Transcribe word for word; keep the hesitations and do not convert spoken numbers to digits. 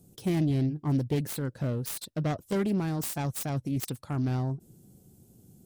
Canyon on the Big Sur coast, about thirty miles south-southeast of Carmel,